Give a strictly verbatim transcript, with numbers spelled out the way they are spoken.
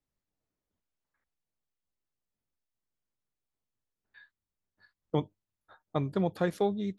でも、あの、でも体操着